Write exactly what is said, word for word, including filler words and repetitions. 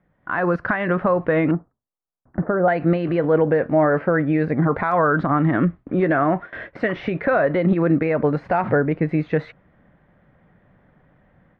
I was kind of hoping for, like, maybe a little bit more of her using her powers on him, you know, since she could, and he wouldn't be able to stop her because he's just...